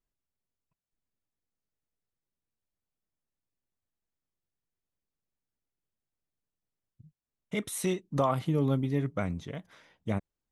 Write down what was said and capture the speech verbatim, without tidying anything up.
Hepsi dahil olabilir bence.